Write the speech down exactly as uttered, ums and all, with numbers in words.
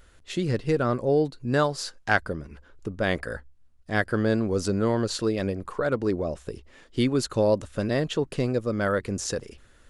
She had hit on old Nels Ackerman, the banker. Ackerman was enormously and incredibly wealthy. He was called the financial king of American City.